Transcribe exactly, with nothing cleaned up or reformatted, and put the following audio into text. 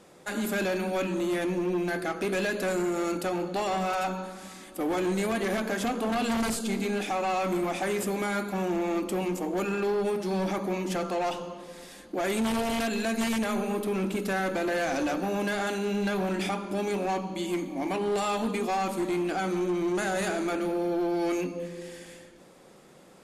فلنولينك قبلة ترضاها فول وجهك شطر المسجد الحرام وحيث ما كنتم فولوا وجوهكم شطره وإن الذين أوتوا الكتاب ليعلمون أنه الحق من ربهم وما الله بغافل عما يعملون